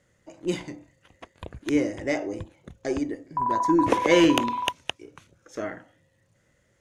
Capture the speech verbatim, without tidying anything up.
Yeah, yeah, that way. I eat it by Tuesday. Hey, sorry.